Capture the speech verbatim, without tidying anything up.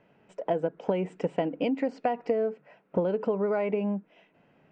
as a place to send introspective, political writing,